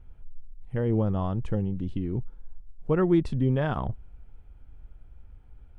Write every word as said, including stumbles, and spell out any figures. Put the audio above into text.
Harry went on, turning to Hugh. "What are we to do now?"